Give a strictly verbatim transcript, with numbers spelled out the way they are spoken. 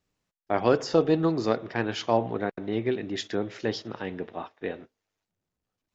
Bei Holzverbindungen sollten keine Schrauben oder Nägel in die Stirnflächen eingebracht werden.